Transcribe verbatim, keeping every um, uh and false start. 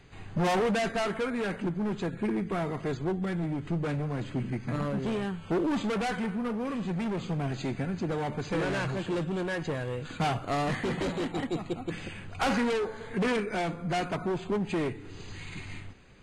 نو دا کار کړی یا کلیپونه چت کړی په فیسبوک باندې یوټیوب باندې مشهور دي کنه او اوس به دا کلیپونه ګورم چې دی وسونه شي کنه چې دا واپس نه نه کلیپونه نه چاغه ها اسی ډېر دا تاسو کوم چې